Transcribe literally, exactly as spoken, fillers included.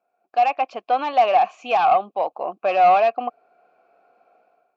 cara cachetona le agraciaba un poco, pero ahora como